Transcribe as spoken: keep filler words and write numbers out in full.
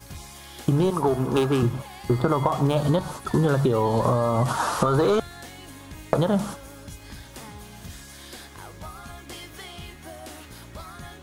thì nên gồm những cái gì để cho nó gọn nhẹ nhất, cũng như là kiểu uh, nó dễ nhất đấy.